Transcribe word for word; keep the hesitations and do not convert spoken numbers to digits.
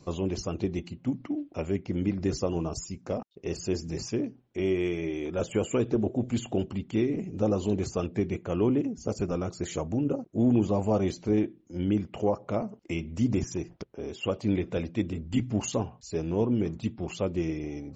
la zone de santé de Kitutu avec mille deux cent quatre-vingt-six cas S S D C. Et la situation était beaucoup plus compliquée dans la zone de santé de Kalole, ça c'est dans l'axe Chabunda, où nous avons enregistré mille trois cas et dix décès, soit une létalité de dix pour cent. C'est énorme, mais dix pour cent des